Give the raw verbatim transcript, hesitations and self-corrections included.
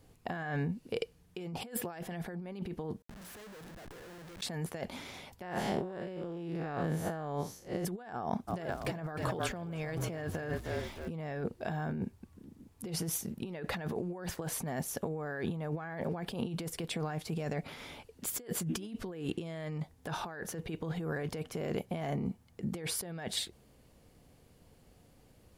um, in his life, and I've heard many people say this about their own addictions, that that as well, that kind of our cultural narrative of, you know, um, there's this, you know, kind of worthlessness, or, you know, why why can't you just get your life together? It sits deeply in the hearts of people who are addicted, and there's so much